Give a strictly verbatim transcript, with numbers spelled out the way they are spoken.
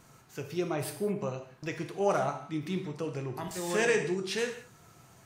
să fie mai scumpă decât ora din timpul tău de lucru. Se reduce